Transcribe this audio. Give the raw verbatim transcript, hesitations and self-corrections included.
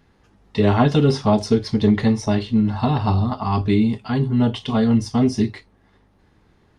Der Halter des Fahrzeugs mit dem Kennzeichen H H A B hundertdreiundzwanzig